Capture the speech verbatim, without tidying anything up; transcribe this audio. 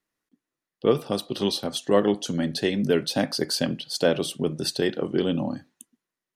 Both hospitals have struggled to maintain their tax-exempt status with the state of Illinois.